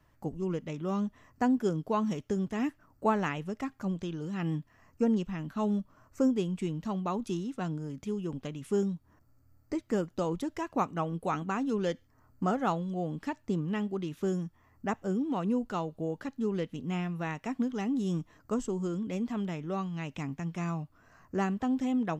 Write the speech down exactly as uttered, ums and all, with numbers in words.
Cục Du lịch Đài Loan tăng cường quan hệ tương tác, qua lại với các công ty lữ hành, doanh nghiệp hàng không, phương tiện truyền thông báo chí và người tiêu dùng tại địa phương. Tích cực tổ chức các hoạt động quảng bá du lịch, mở rộng nguồn khách tiềm năng của địa phương, đáp ứng mọi nhu cầu của khách du lịch Việt Nam và các nước láng giềng có xu hướng đến thăm Đài Loan ngày càng tăng cao, làm tăng thêm động